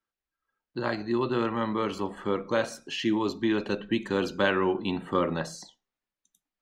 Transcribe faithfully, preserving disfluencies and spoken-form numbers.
Like the other members of her class, she was built at Vickers Barrow in Furness.